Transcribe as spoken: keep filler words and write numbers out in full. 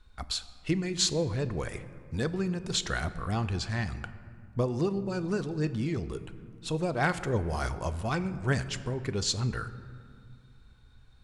He made slow headway, nibbling at the strap around his hand, but little by little it yielded, so that after a while a violent wrench broke it asunder.